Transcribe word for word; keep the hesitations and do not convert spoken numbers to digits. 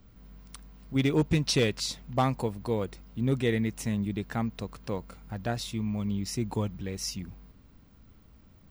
with the open church, Bank of God, you no get anything, you dey come talk talk. I dash you money, you say God bless you.